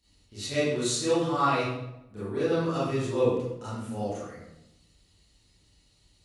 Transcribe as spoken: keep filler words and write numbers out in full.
His head was still high, the rhythm of his lope unfaltering.